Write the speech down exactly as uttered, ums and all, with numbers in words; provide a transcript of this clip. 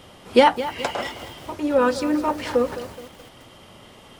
Yep. What were you arguing about before?